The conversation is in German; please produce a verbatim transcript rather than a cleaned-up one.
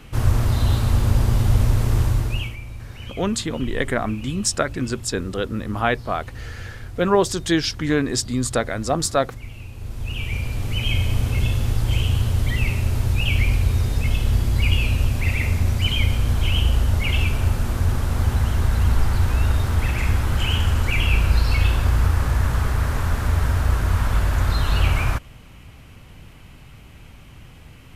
Und hier um die Ecke am Dienstag, den siebzehnten dritten im Hyde Park. Wenn Roasted Fish spielen, ist Dienstag ein Samstag.